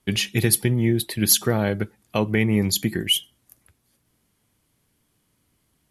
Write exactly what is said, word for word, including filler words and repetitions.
It has been used to describe Albanian speakers.